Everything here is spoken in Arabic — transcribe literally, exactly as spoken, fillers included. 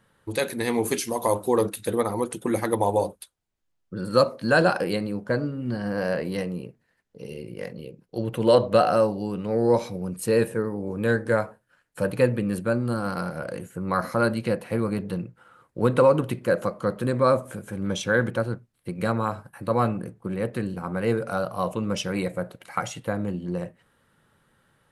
متاكد ان هي ما وقفتش معاكم على الكوره، انتوا تقريبا عملتوا كل حاجه مع بعض. بالظبط. لا لا يعني، وكان آه، يعني آه، يعني وبطولات بقى، ونروح ونسافر ونرجع. فدي كانت بالنسبة لنا في المرحلة دي كانت حلوة جدا. وانت برضه بتك... فكرتني بقى في في المشاريع بتاعت الجامعة. إحنا طبعا الكليات العملية بيبقى على طول مشاريع، فانت بتلحقش تعمل